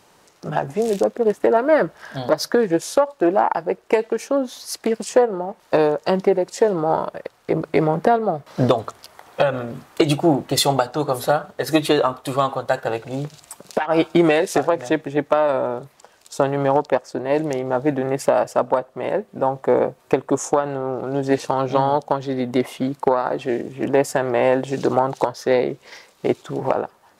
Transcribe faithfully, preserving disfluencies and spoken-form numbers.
ma vie ne doit plus rester la même. Mmh. Parce que je sors de là avec quelque chose spirituellement, euh, intellectuellement et, et mentalement. Donc, euh, et du coup, question bateau comme ça, est-ce que tu es en, toujours en contact avec lui? Par email, c'est vrai email. que je n'ai pas euh, son numéro personnel, mais il m'avait donné sa, sa boîte mail. Donc, euh, quelquefois, nous, nous échangeons. Mmh. Quand j'ai des défis, quoi, je, je laisse un mail, je demande conseil et tout, voilà.